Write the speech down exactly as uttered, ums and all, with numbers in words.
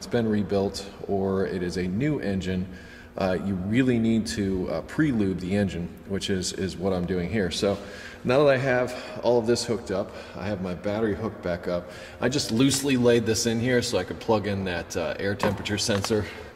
it's been rebuilt or it is a new engine, uh, you really need to uh, pre-lube the engine, which is, is what I'm doing here. So now that I have all of this hooked up, I have my battery hooked back up. I just loosely laid this in here so I could plug in that uh, air temperature sensor